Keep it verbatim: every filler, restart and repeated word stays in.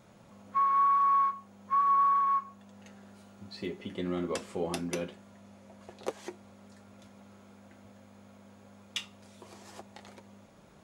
See it peaking around about four hundred.